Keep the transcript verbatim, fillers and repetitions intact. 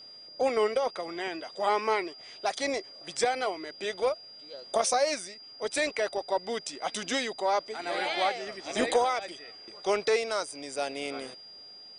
unaondoka unaenda kwa amani. Lakini vijana wamepigwa. Kwa saizi Ochenka kwa kwa buti, hatujui yuko wapi. Anawekwaje hivi? Yuko wapi? Containers ni za nini?